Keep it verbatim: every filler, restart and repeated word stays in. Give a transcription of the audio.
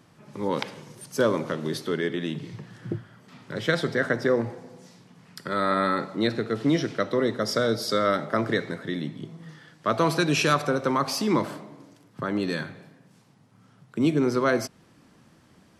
Вот. В целом, как бы, история религии. А сейчас вот я хотел э, несколько книжек, которые касаются конкретных религий. Потом следующий автор – это Максимов, фамилия. Книга называется